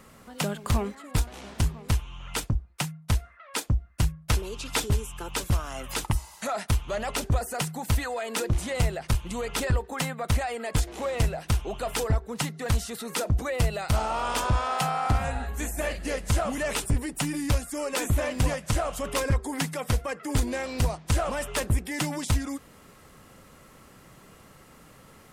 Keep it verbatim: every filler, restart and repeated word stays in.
dot com. Major Keys got the vibe. Ha, banakupasa skufiwa ndo jela. Njuekelo kuliba kai na chikwela. Ukafora kunchitwe nishisu za bwela. Ah, this ain't your job. With activity yonsola. This ain't your job. Shotwala kumika fepa tu nangwa. Master zigiru ushiru.